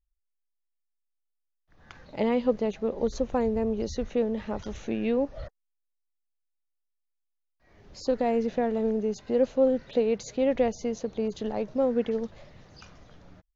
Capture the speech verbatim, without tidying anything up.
And I hope that you will also find them useful and helpful for you. So guys, if you are loving these beautiful plaid skater dresses, so please do like my video.